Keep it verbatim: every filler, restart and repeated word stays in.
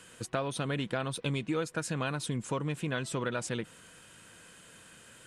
Estados americanos emitió esta semana su informe final sobre las elecciones.